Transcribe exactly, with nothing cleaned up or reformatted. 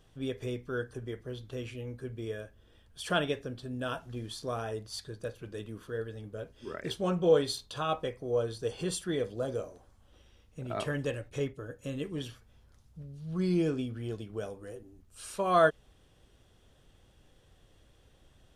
It could be a paper, it could be a presentation, could be a... I was trying to get them to not do slides because that's what they do for everything. But right. this one boy's topic was the history of Lego. And he oh. turned in a paper, and it was really, really well written. Far